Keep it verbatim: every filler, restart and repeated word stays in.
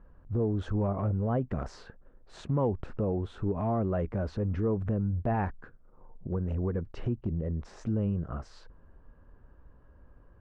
Those who are unlike us smote those who are like us, and drove them back when they would have taken and slain us.